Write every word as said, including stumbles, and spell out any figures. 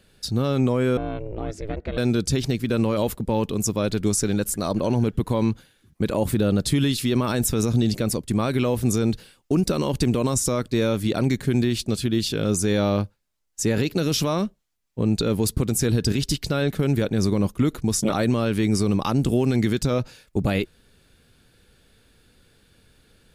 Ne, neue Gelände, Technik wieder neu aufgebaut und so weiter. Du hast ja den letzten Abend auch noch mitbekommen, mit auch wieder natürlich, wie immer, ein, zwei Sachen, die nicht ganz optimal gelaufen sind. Und dann auch dem Donnerstag, der wie angekündigt natürlich äh, sehr, sehr regnerisch war und äh, wo es potenziell hätte richtig knallen können. Wir hatten ja sogar noch Glück, mussten ja. einmal wegen so einem androhenden Gewitter, wobei